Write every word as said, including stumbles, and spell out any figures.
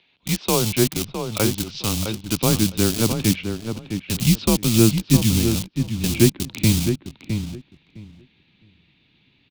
Esau and Jacob, Isaac's sons, divided their habitation, and Esau possessed Idumea, and Jacob came.